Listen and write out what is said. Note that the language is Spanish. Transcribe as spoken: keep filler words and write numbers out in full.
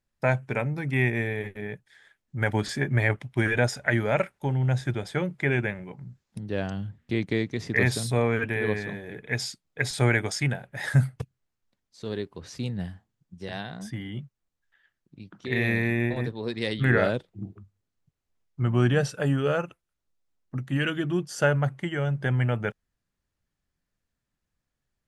Estaba esperando que me, pusie- me pudieras ayudar con una situación que te tengo. Ya, ¿qué, qué, qué Es situación? ¿Qué te pasó? sobre, es, es sobre cocina. Sobre cocina. ¿Ya? Sí. ¿Y qué? ¿Cómo te Eh, podría Mira, ayudar? ¿me podrías ayudar? Porque yo creo que tú sabes más que yo en términos de